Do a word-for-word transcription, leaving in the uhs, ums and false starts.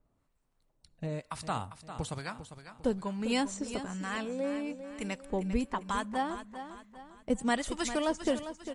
Ε, αυτά. Ε, αυτά. Πώς τα πήγα? Το εγκομίασε στο κανάλι, την εκπομπή, τα πάντα. Έτσι, μ' αρέσει που είπες κιόλας